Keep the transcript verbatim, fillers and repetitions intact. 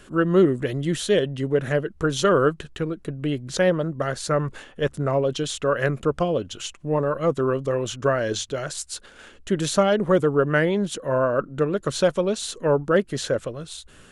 removed, and you said you would have it preserved till it could be examined by some ethnologist or anthropologist, one or other of those dry as dusts, to decide whether remains are dolichocephalus or brachycephalus,